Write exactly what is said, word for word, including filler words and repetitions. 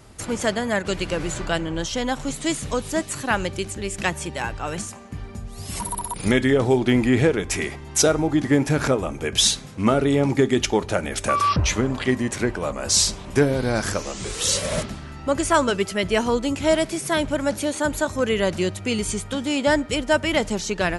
ხმისა და ნარკოტიკების უკანონო შენახვისთვის ოცდათხრამეტი წლის კაცი დააკავეს. Media Holding-ი ჰერეთი წარმოგიდგენთ ახალ ამბებს მარიამ გეგეჭკორთან ერთად. ჩვენ მყიდით რეკლამას და რა ახალ ამბებს. მოგესალმებით Media Holding ჰერეთის საინფორმაციო სამსახური რადიო თბილისის სტუდიიდან პირდაპირ ეთერში